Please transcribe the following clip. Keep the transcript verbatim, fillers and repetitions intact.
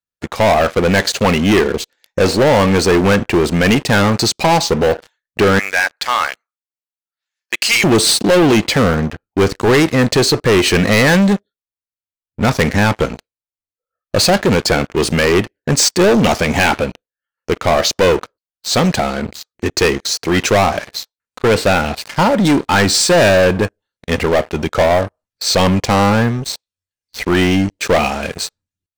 the car for the next twenty years, as long as they went to as many towns as possible during that time. The key was slowly turned with great anticipation, and nothing happened. A second attempt was made, and still nothing happened. The car spoke. Sometimes it takes three tries. Chris asked, "How do you—" "I said," interrupted the car, "sometimes three tries."